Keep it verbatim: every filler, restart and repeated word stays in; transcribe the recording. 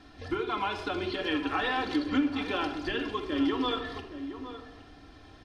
Bürgermeister Michael Dreyer, gebürtiger Delbrücker Junge.